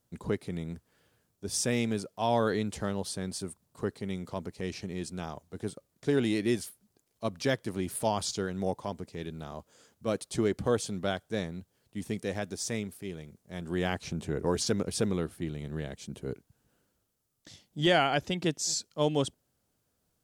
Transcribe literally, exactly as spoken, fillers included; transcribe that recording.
quickening the same as our internal sense of quickening complication is now, because clearly it is objectively faster and more complicated now. But to a person back then, do you think they had the same feeling and reaction to it, or a sim- similar feeling and reaction to it? Yeah, I think it's almost